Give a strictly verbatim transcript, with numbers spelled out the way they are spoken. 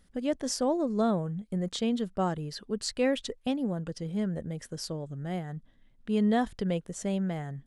But yet the soul alone, in the change of bodies, would scarce to anyone but to him that makes the soul the man, be enough to make the same man.